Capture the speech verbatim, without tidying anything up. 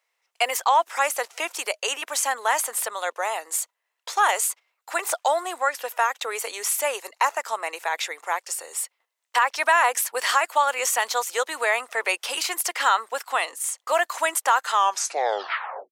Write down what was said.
And is all priced at fifty to eighty percent less than similar brands. Plus, Quince only works with factories that use safe and ethical manufacturing practices. Pack your bags with high-quality essentials you'll be wearing for vacations to come with Quince. Go to quince dot com slash